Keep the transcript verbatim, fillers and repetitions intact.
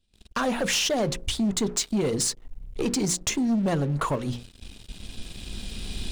I have shed pewter tears. It is too melancholy.